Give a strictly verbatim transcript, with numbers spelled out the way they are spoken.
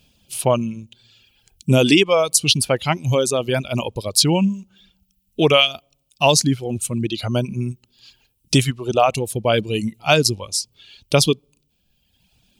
von einer Leber zwischen zwei Krankenhäuser während einer Operation oder Auslieferung von Medikamenten, Defibrillator vorbeibringen, all sowas. Das wird